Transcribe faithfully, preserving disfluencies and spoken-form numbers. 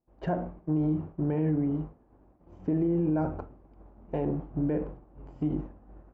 Chutney Mary Similac and Betsy